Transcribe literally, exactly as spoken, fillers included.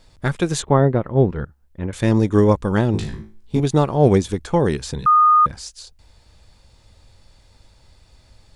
After the squire got older, and a family grew up around him, he was not always victorious in his tests.